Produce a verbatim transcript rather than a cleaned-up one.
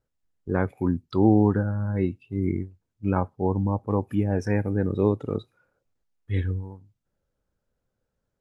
la cultura y que la forma propia de ser de nosotros, pero